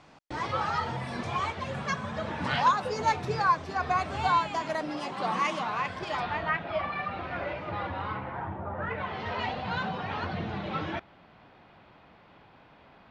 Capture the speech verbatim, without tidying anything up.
Ó, vira aqui, ó, aqui aberto da, da graminha aqui, ó. Aí, ó, aqui, ó, vai lá aqui.